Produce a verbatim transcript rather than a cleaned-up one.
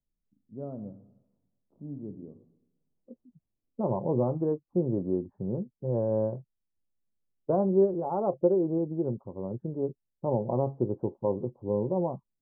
Yani Çince diyor. Tamam, o zaman direkt Çince diye düşüneyim. Ee, bence ya Arapları eleyebilirim kafadan. Çünkü tamam, Arapça da çok fazla kullanıldı ama